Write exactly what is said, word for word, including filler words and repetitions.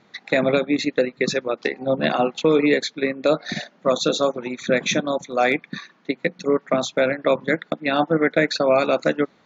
Camera भी इसी तरीके से बात है। इन्होंने also he explain the process of refraction of light, ठीक है, थ्रू ट्रांसपेरेंट ऑब्जेक्ट। अब यहाँ पे बेटा एक सवाल आता है जो